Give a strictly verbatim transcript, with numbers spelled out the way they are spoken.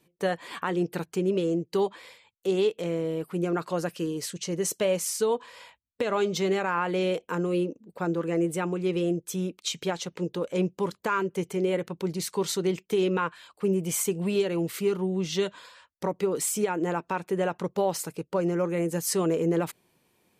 all'intrattenimento e eh, quindi è una cosa che succede spesso. Però in generale a noi quando organizziamo gli eventi ci piace, appunto, è importante tenere proprio il discorso del tema, quindi di seguire un fil rouge proprio sia nella parte della proposta che poi nell'organizzazione e nella